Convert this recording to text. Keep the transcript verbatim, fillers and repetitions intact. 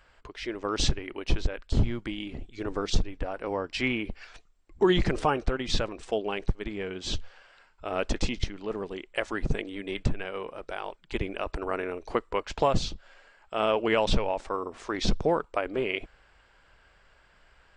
Books University, which is at q b university dot org, where you can find thirty-seven full-length videos uh, to teach you literally everything you need to know about getting up and running on QuickBooks. Plus, uh, we also offer free support by me.